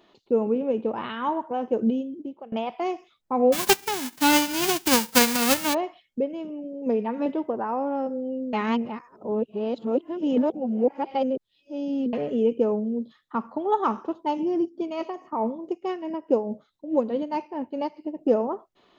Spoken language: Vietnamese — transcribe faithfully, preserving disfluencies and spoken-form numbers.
kiểu ví dụ về kiểu áo hoặc là kiểu đi đi quần nét ấy, hoặc cũng bên em mấy năm về trước của tao nhà nhà ôi ghê rồi thì nó cũng mua cái này thì ý kiểu học không có học chút này cứ đi trên net á không thích cái nên là kiểu cũng muốn cho trên net trên net cái kiểu á.